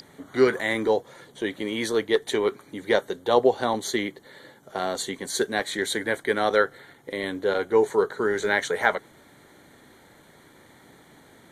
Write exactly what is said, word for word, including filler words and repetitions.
good angle so you can easily get to it. You've got the double helm seat, uh, so you can sit next to your significant other and uh, go for a cruise and actually have a